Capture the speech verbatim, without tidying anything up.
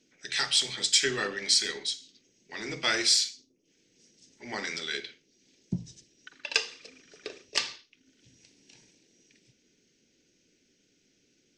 The capsule has two O-ring seals, one in the base and one in the lid.